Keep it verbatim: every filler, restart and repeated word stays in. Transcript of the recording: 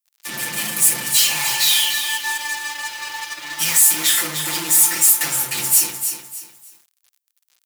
Если шум близко стал лететь.